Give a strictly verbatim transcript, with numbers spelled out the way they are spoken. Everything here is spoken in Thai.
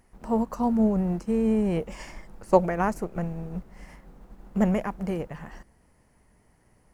เพราะว่าข้อมูลที่ส่งไปล่าสุดมันมันไม่อัปเดตอะค่ะ